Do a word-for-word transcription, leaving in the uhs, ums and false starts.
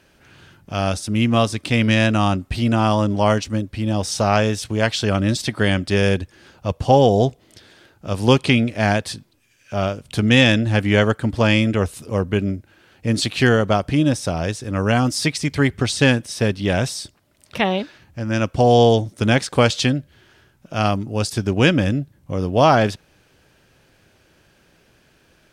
Uh, some emails that came in on penile enlargement, penile size. We actually on Instagram did a poll of looking at uh, to men. Have you ever complained or th- or been insecure about penis size? And around sixty-three percent said yes. Okay. And then a poll. The next question um, was to the women or the wives.